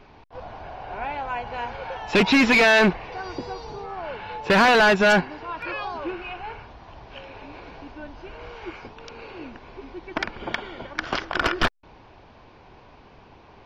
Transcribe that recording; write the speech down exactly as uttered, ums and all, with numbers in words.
Alright, Eliza. Say cheese again. That was so cool. Say hi, Eliza. Did you hear him? He's going cheese. Cheese.